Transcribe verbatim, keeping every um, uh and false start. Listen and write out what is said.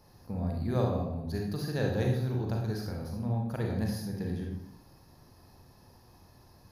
まあ、いわばもう Z 世代を代表するオタクですから、その彼がね、進めてる